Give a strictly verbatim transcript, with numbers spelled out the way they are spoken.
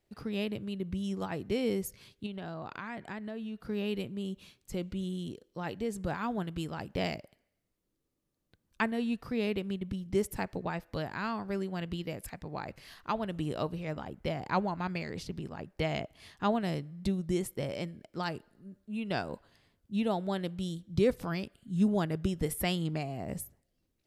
created me to be like this, you know, I, I know you created me to be like this, but I want to be like that. I know you created me to be this type of wife, but I don't really want to be that type of wife. I want to be over here like that. I want my marriage to be like that. I want to do this, that, and like, you know, you don't want to be different. You want to be the same as.